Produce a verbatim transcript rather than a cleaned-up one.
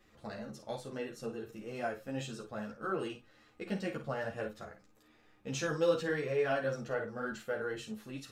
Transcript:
plans also made it so that if the A I finishes a plan early, it can take a plan ahead of time. Ensure military A I doesn't try to merge Federation fleets